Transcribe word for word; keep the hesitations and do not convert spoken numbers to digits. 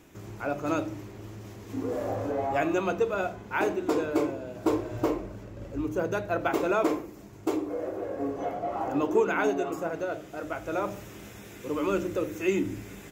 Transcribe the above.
على قناتك. يعني لما تبقى عدد المشاهدات أربعة آلاف، لما يكون عدد المشاهدات أربعة آلاف وأربعمائة وستة وتسعين